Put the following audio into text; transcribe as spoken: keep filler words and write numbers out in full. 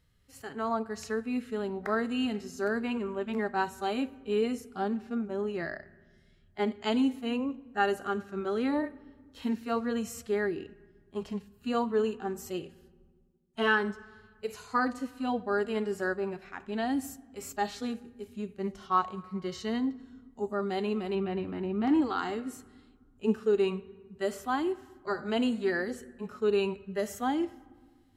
that no longer serve you, feeling worthy and deserving and living your best life, is unfamiliar. And anything that is unfamiliar can feel really scary and can feel really unsafe. And it's hard to feel worthy and deserving of happiness, especially if you've been taught and conditioned over many, many, many, many, many lives, including this life, or many years, including this life,